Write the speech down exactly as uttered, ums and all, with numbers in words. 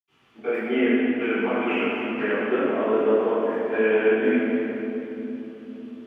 Nie jest bardzo szybkim pojazdem, ale za to